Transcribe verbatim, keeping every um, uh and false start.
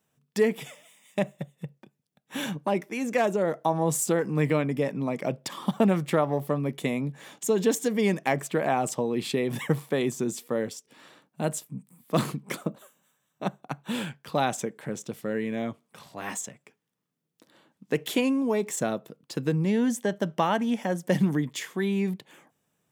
dickhead. Like, these guys are almost certainly going to get in, like, a ton of trouble from the king. So just to be an extra asshole, he shaved their faces first. That's fun. Classic Christopher, you know? Classic. The king wakes up to the news that the body has been retrieved